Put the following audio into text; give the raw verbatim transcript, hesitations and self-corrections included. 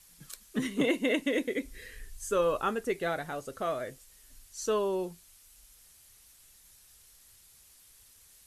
So I'm gonna take y'all to House of Cards. So